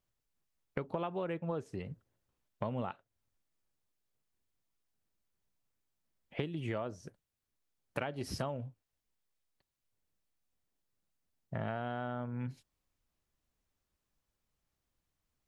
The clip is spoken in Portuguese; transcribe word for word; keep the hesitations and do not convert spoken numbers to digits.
Eu colaborei com você. Vamos lá. Religiosa. Tradição. Ahn,